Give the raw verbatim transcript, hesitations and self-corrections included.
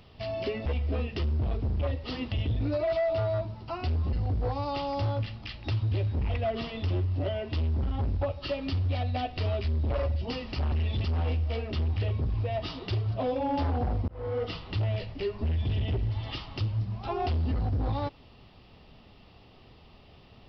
Physical just get really love and you want. Yes, I'll really turn on, but them gala just get really cycle with them say it's over. Let me really